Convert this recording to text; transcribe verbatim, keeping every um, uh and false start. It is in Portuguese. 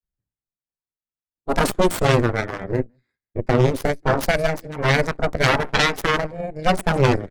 outras funções, na verdade, né? Então não, não seria assim, mais apropriado para essa área de, de gestão mesmo.